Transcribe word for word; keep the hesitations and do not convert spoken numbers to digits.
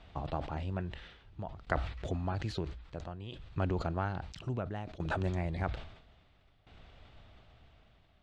ต่อไปให้มันเหมาะกับผมมากที่สุดแต่ตอนนี้มาดูกันว่ารูปแบบแรกผมทำยังไงนะครับ